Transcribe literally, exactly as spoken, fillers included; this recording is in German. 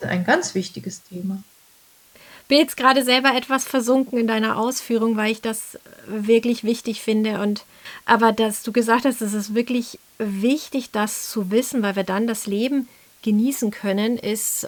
Ein ganz wichtiges Thema. Bin jetzt gerade selber etwas versunken in deiner Ausführung, weil ich das wirklich wichtig finde. Und aber dass du gesagt hast, es ist wirklich wichtig, das zu wissen, weil wir dann das Leben genießen können, ist